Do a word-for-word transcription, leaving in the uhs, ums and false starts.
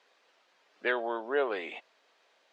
There were really